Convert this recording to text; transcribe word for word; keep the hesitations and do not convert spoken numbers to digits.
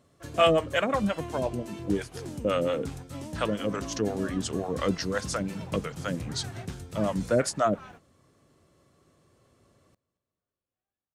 Um, and I don't have a problem with uh, telling other stories or addressing other things. Um, that's not